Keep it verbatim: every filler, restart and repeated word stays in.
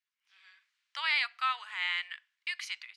Toi ei ole kauhean yksityistä.